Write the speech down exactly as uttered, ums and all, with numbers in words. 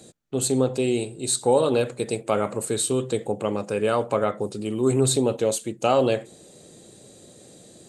Não se mantém escola, né? Porque tem que pagar professor, tem que comprar material, pagar a conta de luz, não se mantém hospital, né?